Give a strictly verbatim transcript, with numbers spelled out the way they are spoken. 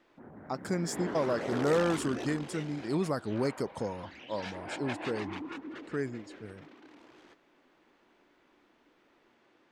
I couldn't sleep. I like the nerves were getting to me. It was like a wake up call almost. It was crazy, crazy experience.